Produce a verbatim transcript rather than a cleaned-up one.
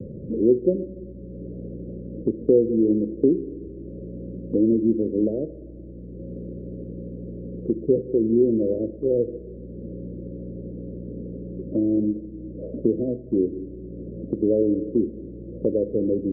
wisdom to serve you in the truth, the energies of love to care for you in the last work, and to help you to dwell in peace, so that there may be